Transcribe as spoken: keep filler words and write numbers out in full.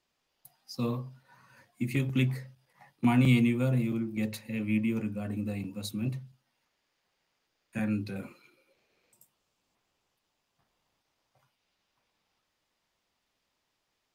So if you click money anywhere, you will get a video regarding the investment. And uh,